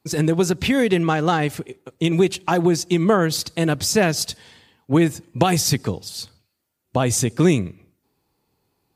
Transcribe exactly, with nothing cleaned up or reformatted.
And there was a period in my life in which I was immersed and obsessed with bicycles, bicycling.